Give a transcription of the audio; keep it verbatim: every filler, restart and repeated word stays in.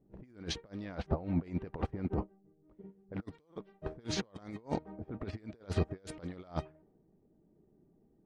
en España hasta un veinte por ciento. El doctor Celso Arango es el presidente de la Sociedad Española